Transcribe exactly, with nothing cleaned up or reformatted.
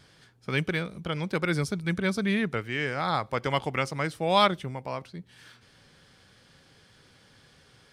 Para não ter a presença da imprensa ali, para ver, ah, pode ter uma cobrança mais forte, uma palavra assim.